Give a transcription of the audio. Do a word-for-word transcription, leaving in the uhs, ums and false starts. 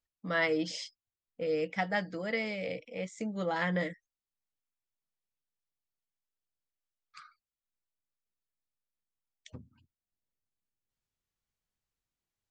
Mas é, cada dor é, é singular, né?